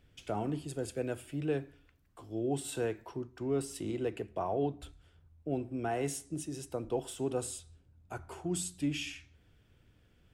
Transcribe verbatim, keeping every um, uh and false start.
erstaunlich ist, weil es werden ja viele große Kultursäle gebaut und meistens ist es dann doch so, dass akustisch